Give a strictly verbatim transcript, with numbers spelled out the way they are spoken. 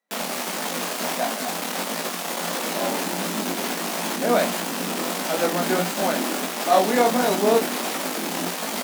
Anyway, how's everyone doing this morning? Uh, we are going to look